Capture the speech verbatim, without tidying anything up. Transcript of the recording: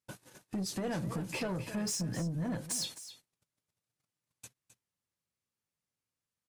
whose venom could kill a person in minutes.